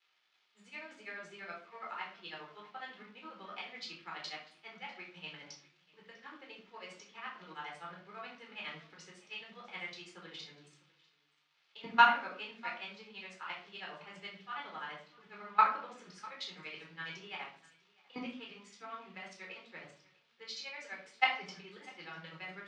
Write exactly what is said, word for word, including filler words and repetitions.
zero zero zero Core I P O will fund renewable energy projects and debt repayment, with the company poised to capitalize on the growing demand for sustainable energy solutions. Enviro Infra Engineers I P O has been finalized with a remarkable subscription rate of ninety x, indicating strong investor interest. The shares are expected to be listed on November